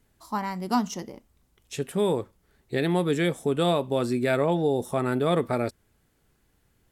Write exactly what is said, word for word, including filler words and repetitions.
خوانندگان شده. چطور؟ یعنی ما به جای خدا بازیگرا و خواننده ها رو پرست